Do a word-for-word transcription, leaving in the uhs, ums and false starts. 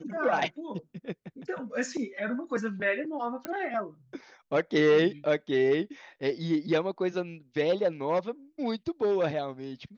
Cara, pô, então, assim, era uma coisa velha e nova pra ela. Ok, Entendi. ok. É, E, e é uma coisa velha, nova, muito boa, realmente.